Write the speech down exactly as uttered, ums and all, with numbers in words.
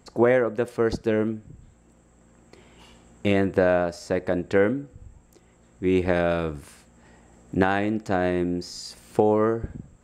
square of the first term and the second term. We have nine times four